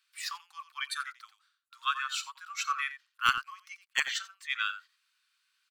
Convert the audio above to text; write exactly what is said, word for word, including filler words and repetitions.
শঙ্কর পরিচালিত দু হাজার সতেরো সালের রাজনৈতিক অ্যাকশন থ্রিলার।